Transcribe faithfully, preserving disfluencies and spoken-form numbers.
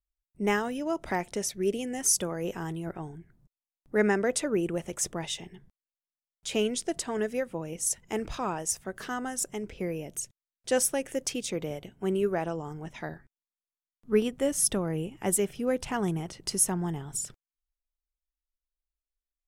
Now you will practice reading this story on your own. Remember to read with expression. Change the tone of your voice and pause for commas and periods, just like the teacher did when you read along with her. Read this story as if you were telling it to someone else.